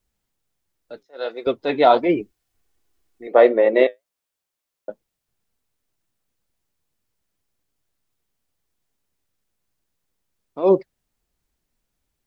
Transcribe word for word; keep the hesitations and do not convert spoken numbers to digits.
अच्छा, रवि गुप्ता की आ गई। नहीं भाई, मैंने। ओ।